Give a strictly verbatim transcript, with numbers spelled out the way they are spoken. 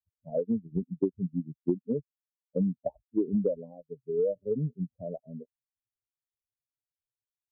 zeigen, wir sind ein defensives Bündnis, ähm, dass wir in der Lage wären, im Falle eines